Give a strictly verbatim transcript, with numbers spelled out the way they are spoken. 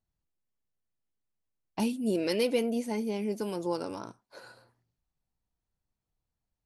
哎，你们那边地三鲜是这么做的吗？